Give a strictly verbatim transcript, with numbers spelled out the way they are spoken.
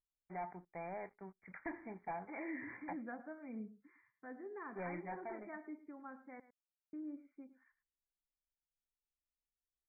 olhar pro teto, tipo assim, sabe? É, exatamente. Fazer nada. É, aí você quer assistir uma série triste,